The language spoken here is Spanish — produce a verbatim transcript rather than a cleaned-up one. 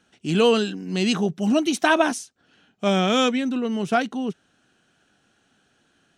Y luego me dijo, pues, ¿dónde estabas? Ah, viendo los mosaicos.